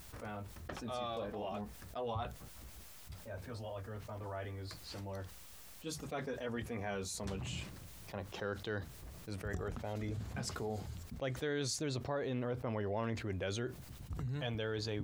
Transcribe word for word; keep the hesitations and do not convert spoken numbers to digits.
found since uh, you played a, a lot. More. A lot. Yeah, it feels a lot like Earthbound. The writing is similar. Just the fact that everything has so much kind of character is very Earthbound-y. That's cool. Like there's there's a part in Earthbound where you're wandering through a desert, mm-hmm. and there is a